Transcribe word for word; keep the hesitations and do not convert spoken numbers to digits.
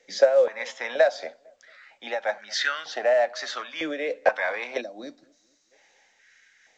en este enlace y la transmisión será de acceso libre a través de la web